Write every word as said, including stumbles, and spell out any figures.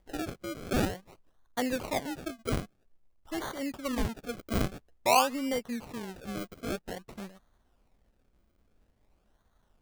and the sentence of death, push into the mouth of the beast all whom they conceive in their pure bed.